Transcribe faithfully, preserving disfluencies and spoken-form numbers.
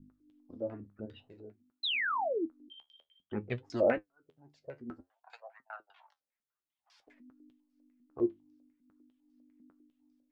Oder haben die gleich viele? Da gibt es nur eine Möglichkeit. Oh.